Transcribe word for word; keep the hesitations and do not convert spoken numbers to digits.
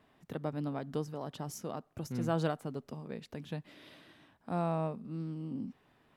treba venovať dosť veľa času a proste mm. zažrať sa do toho, vieš. Takže uh, mm,